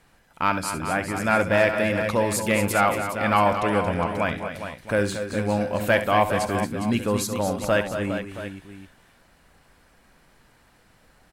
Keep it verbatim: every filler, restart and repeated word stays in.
Honestly, like it's not a bad thing to close games out and all three of them are playing because it won't affect the offense because Nico's going to play.